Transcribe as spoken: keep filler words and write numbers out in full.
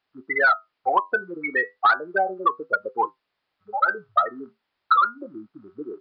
കിട്ടിയ ഹോട്ടൽ മുറിയിലെ അലങ്കാരങ്ങളൊക്കെ കണ്ടപ്പോൾ ഞാനും ഭാര്യയും കണ്ണു നീക്കി നിന്നുപോയി.